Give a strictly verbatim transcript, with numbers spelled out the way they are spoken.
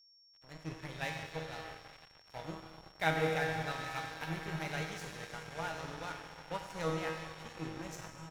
นั่นคือไฮไลท์ของพวกเราของการบริการของเราครับอันนี้คือไฮไลท์ที่สุดเลยครับเพราะว่าเรารู้ว่าโฮสเทลเนี่ยที่อื่นไม่สามารถ